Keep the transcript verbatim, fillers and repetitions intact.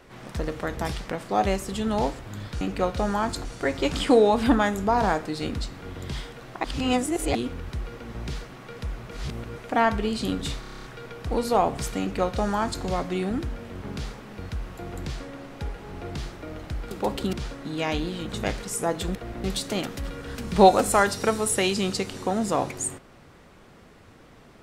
Vou teleportar aqui pra floresta de novo. Tem que ir automático, porque aqui o ovo é mais barato, gente. Aqui tem esse aí. Pra abrir, gente, os ovos. Tem aqui automático, vou abrir um. Um pouquinho. E aí, gente, vai precisar de um pouquinho de tempo. Boa sorte pra vocês, gente, aqui com os ovos.